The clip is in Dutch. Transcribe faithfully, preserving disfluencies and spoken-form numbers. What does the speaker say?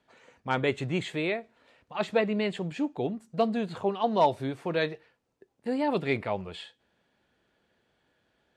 Maar een beetje die sfeer. Maar als je bij die mensen op bezoek komt, dan duurt het gewoon anderhalf uur voordat je... Wil jij wat drinken anders?